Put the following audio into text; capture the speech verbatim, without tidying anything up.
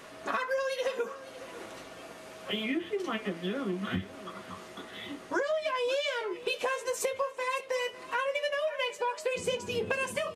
I really do. You seem like a noob. Really, I am, because the simple fact that I don't even own an Xbox three sixty, but I still